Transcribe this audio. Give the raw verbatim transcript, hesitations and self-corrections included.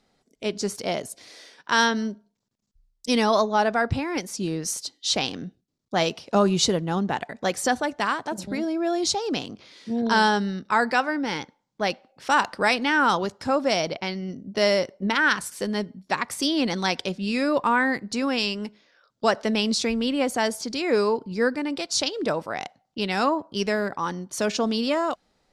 It just is. Um, you know, a lot of our parents used shame, like, oh, you should have known better. Like stuff like that. That's mm-hmm. really, really shaming. Mm. Um, our government, like, fuck, right now with COVID and the masks and the vaccine. And like, if you aren't doing what the mainstream media says to do, you're going to get shamed over it, you know, either on social media